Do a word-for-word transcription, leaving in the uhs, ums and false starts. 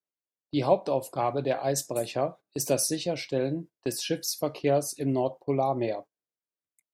Die Hauptaufgabe der Eisbrecher ist das Sicherstellen des Schiffsverkehrs im Nordpolarmeer.